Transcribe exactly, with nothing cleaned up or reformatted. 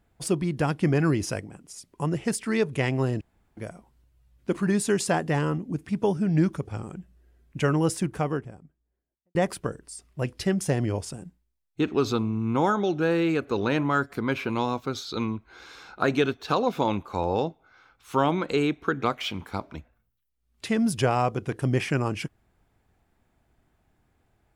also be documentary segments on the history of gangland Chicago. The producers sat down with people who knew Capone, journalists who'd covered him, and experts like Tim Samuelson. It was a normal day at the Landmark Commission office, and I get a telephone call from a production company. Tim's job at the Commission on Chicago